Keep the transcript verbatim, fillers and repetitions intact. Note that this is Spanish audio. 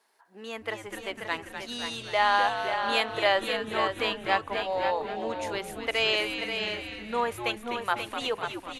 Mientras esté tranquila, mientras no tenga como mucho estrés, no esté en clima frío.